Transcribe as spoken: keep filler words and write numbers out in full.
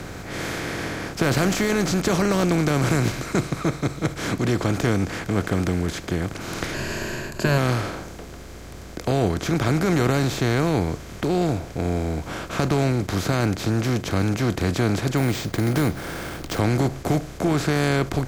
자, 잠시 후에는 진짜 헐렁한 농담은 우리 권태현 음악 감독 모실게요. 자, 오, 지금 방금 열한 시에요. 또 오, 하동, 부산, 진주, 전주, 대전, 세종시 등등 전국 곳곳에 폭염